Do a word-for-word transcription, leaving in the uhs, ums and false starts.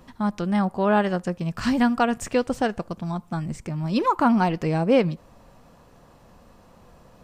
あとね、怒られた時に階段から突き落とされたこともあったんですけども、今考えるとやべえみ